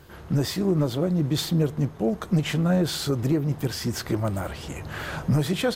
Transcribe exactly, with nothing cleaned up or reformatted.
носило название «Бессмертный полк», начиная с древнеперсидской монархии. Но сейчас